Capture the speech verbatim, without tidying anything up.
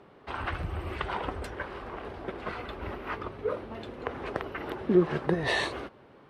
Look at this.